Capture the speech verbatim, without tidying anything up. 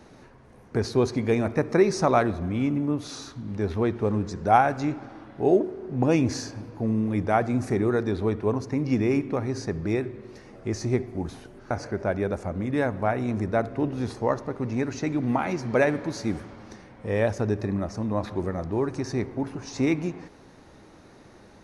Pessoas que ganham até três salários mínimos, dezoito anos de idade, ou mães com idade inferior a dezoito anos têm direito a receber esse recurso. A Secretaria da Família vai envidar todos os esforços para que o dinheiro chegue o mais breve possível. É essa a determinação do nosso governador, que esse recurso chegue